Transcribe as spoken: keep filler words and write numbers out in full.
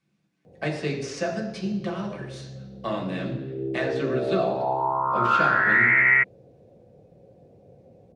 I saved seventeen dollars on them as a result of shopping